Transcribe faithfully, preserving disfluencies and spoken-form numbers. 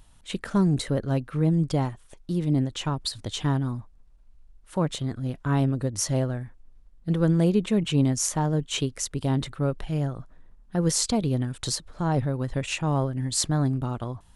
She clung to it like grim death, even in the chops of the channel. Fortunately, I am a good sailor, and when Lady Georgina's sallow cheeks began to grow pale, I was steady enough to supply her with her shawl and her smelling bottle.